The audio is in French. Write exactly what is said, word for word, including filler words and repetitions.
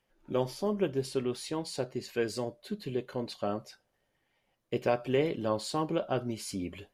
L'ensemble de solutions satisfaisant toutes les contraintes est appelé l'ensemble admissible.